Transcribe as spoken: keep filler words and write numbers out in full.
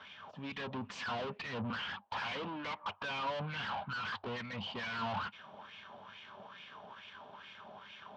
wieder die Zeit im Teil-Lockdown, nachdem ich ja